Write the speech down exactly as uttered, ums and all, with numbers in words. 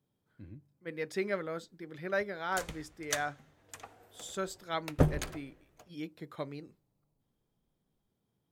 Mm-hmm. Men jeg tænker vel også, det er vel heller ikke rart, hvis det er så stramt, at det, I ikke kan komme ind.